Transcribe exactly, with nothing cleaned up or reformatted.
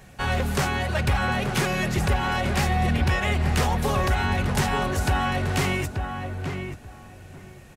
I felt like I could just die any minute, going for a ride down the side.